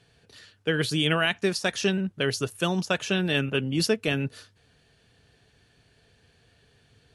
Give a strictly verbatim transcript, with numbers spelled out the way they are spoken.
There's the interactive section, there's the film section, and the music, and